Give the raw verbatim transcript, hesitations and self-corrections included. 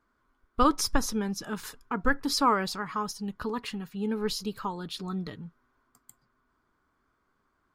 Both specimens of "Abrictosaurus" are housed in the collection of University College London.